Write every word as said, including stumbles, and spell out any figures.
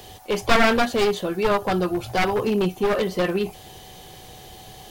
Esta banda se disolvió cuando Gustavo inició el servicio.